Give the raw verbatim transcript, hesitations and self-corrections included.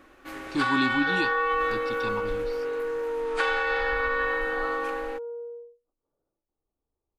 Que voulez-vous dire? répliqua Marius.